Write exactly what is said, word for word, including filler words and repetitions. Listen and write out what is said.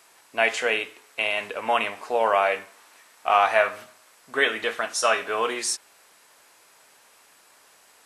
nitrate and ammonium chloride uh, have greatly different solubilities.